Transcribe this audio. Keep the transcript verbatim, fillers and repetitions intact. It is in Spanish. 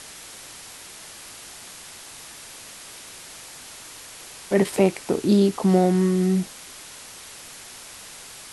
Perfecto. Y como, mm,